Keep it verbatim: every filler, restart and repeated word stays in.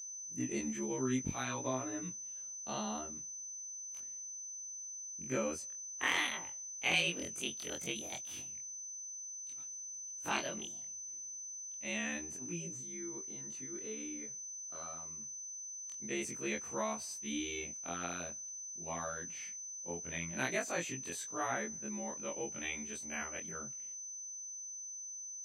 in jewelry piled on him. Um, he goes, ah, I will take you to Yak. Follow me. And leads you into a, um, basically across the, uh, large opening. And I guess I should describe the more, the opening just now that you're